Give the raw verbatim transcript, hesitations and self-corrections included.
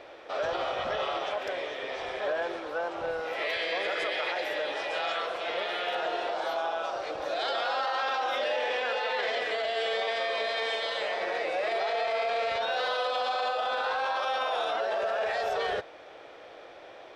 Then, then, uh, that's of the high fence.